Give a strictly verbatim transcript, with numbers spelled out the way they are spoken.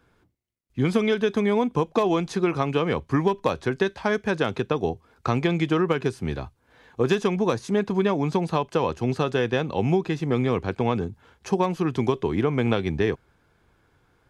윤석열 대통령은 법과 원칙을 강조하며 불법과 절대 타협하지 않겠다고 강경 기조를 밝혔습니다. 어제 정부가 시멘트 분야 운송 사업자와 종사자에 대한 업무 개시 명령을 발동하는 초강수를 둔 것도 이런 맥락인데요.